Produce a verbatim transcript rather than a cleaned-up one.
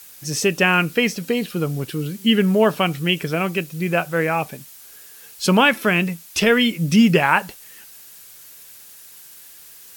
to sit down face to face with him, which was even more fun for me because I don't get to do that very often. So my friend, Terry Deedat,